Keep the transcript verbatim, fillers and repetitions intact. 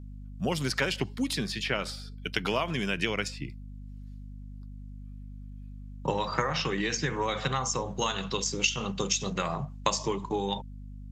Можно ли сказать, что Путин сейчас — это главный винодел России? Хорошо, если в финансовом плане, то совершенно точно да, поскольку